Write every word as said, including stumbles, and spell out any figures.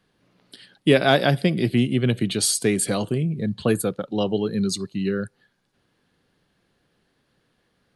Yeah, I, I think if he even if he just stays healthy and plays at that level in his rookie year